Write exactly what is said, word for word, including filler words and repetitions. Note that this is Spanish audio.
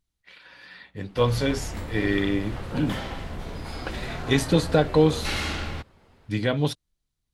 Entonces, eh, estos tacos, digamos,